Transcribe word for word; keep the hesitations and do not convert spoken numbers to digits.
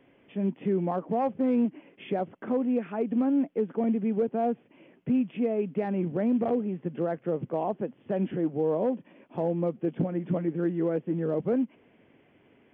To Mark Rolfing, Chef Cody Heidman is going to be with us. P G A Danny Rainbow, he's the director of golf at Century World, home of the twenty twenty-three U S Senior Open.